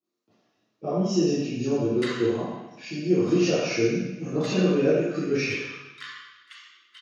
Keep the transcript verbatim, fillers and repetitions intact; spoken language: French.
Parmi ses étudiants de doctorat figure Richard Schoen, un ancien lauréat du prix Böcher.